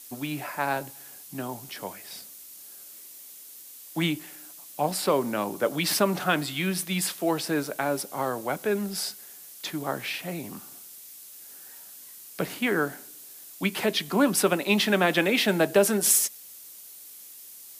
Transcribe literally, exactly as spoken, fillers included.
We had no choice. We also know that we sometimes use these forces as our weapons to our shame. But here, we catch a glimpse of an ancient imagination that doesn't see